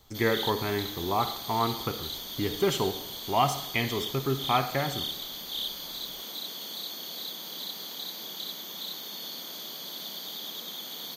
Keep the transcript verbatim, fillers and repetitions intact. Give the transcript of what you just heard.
Garrett Corpenning for Locked On Clippers, the official Los Angeles Clippers podcast.